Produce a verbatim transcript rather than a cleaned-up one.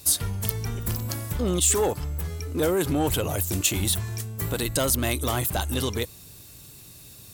Mm, sure, there is more to life than cheese, but it does make life that little bit